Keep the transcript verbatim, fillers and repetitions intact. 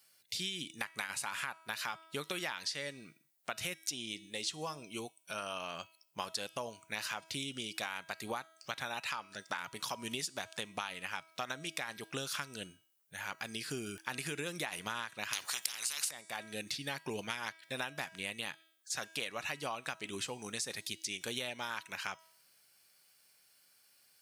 ที่หนักหนาสาหัสนะครับยกตัวอย่างเช่นประเทศจีนในช่วงยุคเอ่อเหมาเจ๋อตงนะครับที่มีการปฏิวัติวัฒนธรรมต่างๆเป็นคอมมิวนิสต์แบบเต็มใบนะครับตอนนั้นมีการยกเลิกค่าเงินนะครับอันนี้คืออันนี้คือเรื่องใหญ่มากนะครับคือการแทรกแซงการเงินที่น่ากลัวมากดังนั้นแบบนี้เนี่ยสังเกตว่าถ้าย้อนกลับไปดูช่วงนู้นในเศรษฐกิจจีนก็แย่มากนะครับ